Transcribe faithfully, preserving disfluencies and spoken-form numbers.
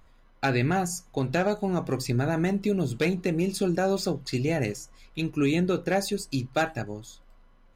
Además, contaba con aproximadamente unos veinte mil soldados auxiliares, incluyendo tracios y bátavos.